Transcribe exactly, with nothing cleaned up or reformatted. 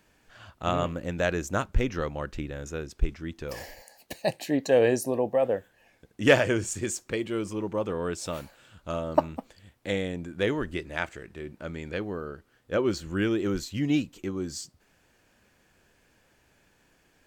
Um, mm. And that is not Pedro Martinez. That is Pedrito. Pedrito, his little brother. Yeah, it was his Pedro's little brother or his son. Um, and they were getting after it, dude. I mean, they were, that was really, it was unique. It was